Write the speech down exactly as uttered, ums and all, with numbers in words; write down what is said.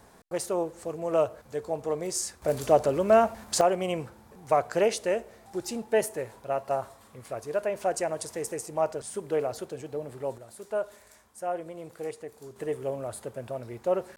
Este o formulă de compromis pentru toată lumea. Salariul minim va crește puțin peste rata inflației. Rata inflației anul acesta este estimată sub doi la sută, în jur de unu virgulă opt la sută. Salariul minim crește cu trei virgulă unu la sută pentru anul viitor.